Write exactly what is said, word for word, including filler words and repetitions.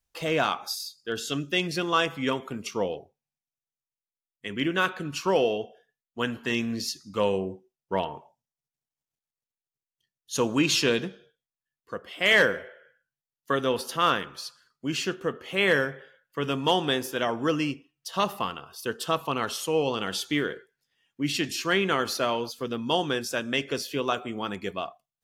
chaos. There's some things in life you don't control. And we do not control when things go wrong. So we should prepare for those times. We should prepare for the moments that are really tough on us. They're tough on our soul and our spirit. We should train ourselves for the moments that make us feel like we want to give up.